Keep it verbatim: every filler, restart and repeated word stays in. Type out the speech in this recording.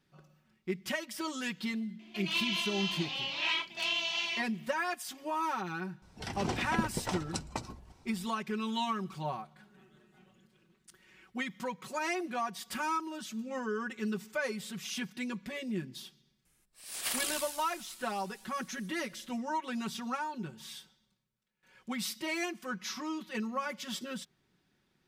It takes a licking and keeps on kicking. And that's why a pastor is like an alarm clock. We proclaim God's timeless word in the face of shifting opinions. We live a lifestyle that contradicts the worldliness around us. We stand for truth and righteousness